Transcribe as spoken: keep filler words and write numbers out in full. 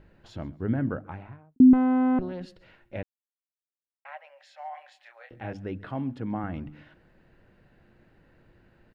some. Remember, I have a list and adding songs to it as they come to mind.